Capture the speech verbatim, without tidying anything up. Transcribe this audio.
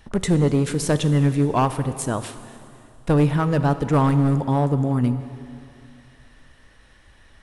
Opportunity for such an interview offered itself, though he hung about the drawing room all the morning.